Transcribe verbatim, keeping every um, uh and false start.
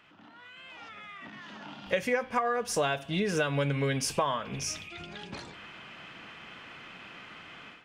If you have power-ups left, use them when the moon spawns.